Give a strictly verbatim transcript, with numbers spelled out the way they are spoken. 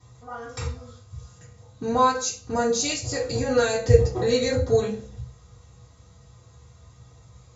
матч манчестер юнайтед ливерпуль